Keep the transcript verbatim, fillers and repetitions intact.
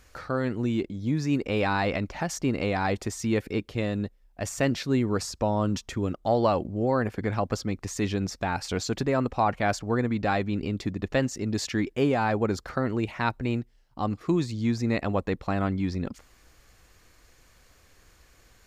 currently using A I and testing A I to see if it can essentially respond to an all-out war and if it could help us make decisions faster. So today on the podcast, we're going to be diving into the defense industry, A I, what is currently happening, um, who's using it, and what they plan on using it for.